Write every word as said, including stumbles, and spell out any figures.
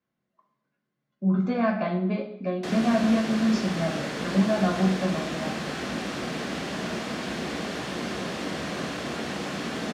Urteak gainbehera abiatu duen seinale, eguna laburtzen ari da.